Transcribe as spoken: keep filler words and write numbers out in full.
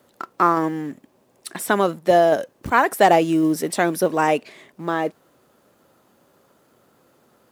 um, some of the products that I use in terms of like my